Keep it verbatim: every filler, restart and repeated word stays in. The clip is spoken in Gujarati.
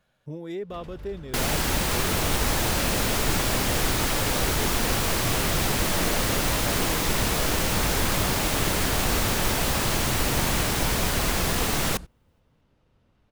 હું એ બાબતે નિરાશ